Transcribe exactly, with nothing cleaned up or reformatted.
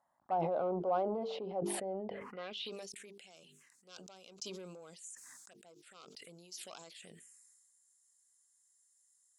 By her own blindness she had sinned. Now she must repay, not by empty remorse, but by prompt and useful action.